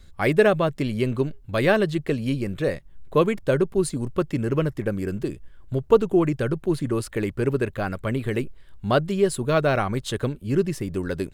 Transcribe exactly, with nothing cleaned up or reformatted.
ஐதராபாத்தில் இயங்கும் பயாலஜிக்கல் இ என்ற கொவிட் தடுப்பூசி உற்பத்தி நிறுவனத்திடமிருந்து முப்பது கோடி தடுப்பூசி டோஸ்களை பெறுவதற்கான பணிகளை மத்திய சுகாதார அமைச்சகம் இறுதி செய்துள்ளது.